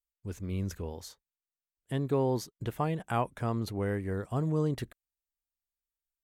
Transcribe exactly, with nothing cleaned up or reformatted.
with means goals. End goals define outcomes where you're unwilling to